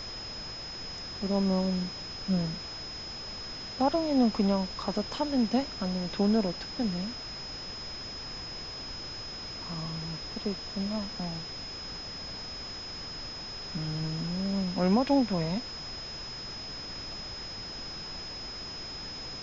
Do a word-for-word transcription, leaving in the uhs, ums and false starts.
그러면 응. 따릉이는 그냥 가서 타면 돼? 아니면 돈을 어떻게 내? 아, 그래 있구나. 어. 음, 얼마 정도 해?